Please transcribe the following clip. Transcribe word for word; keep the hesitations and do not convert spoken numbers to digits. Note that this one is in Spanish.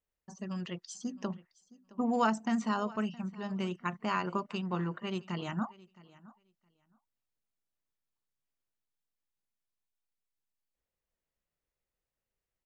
ser un requisito. ¿Tú has pensado, por ejemplo, en dedicarte a algo que involucre el italiano?